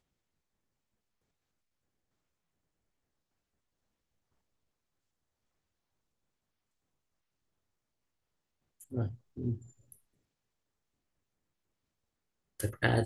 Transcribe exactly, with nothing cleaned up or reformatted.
Rồi. Ừ. Thực ra